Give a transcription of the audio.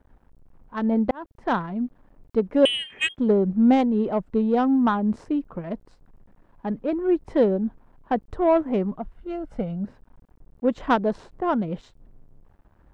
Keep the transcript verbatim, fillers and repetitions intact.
And in that time, the girl learned many of the young man's secrets, and in return had told him a few things which had astonished